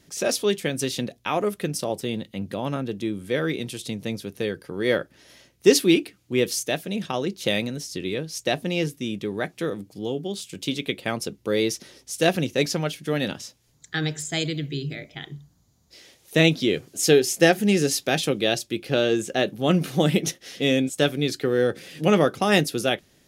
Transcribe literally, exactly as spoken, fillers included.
successfully transitioned out of consulting and gone on to do very interesting things with their career. This week, we have Stephanie Holly Chang in the studio. Stephanie is the Director of Global Strategic Accounts at Braze. Stephanie, thanks so much for joining us. I'm excited to be here, Ken. Thank you. So Stephanie's a special guest because at one point in Stephanie's career, one of our clients was actually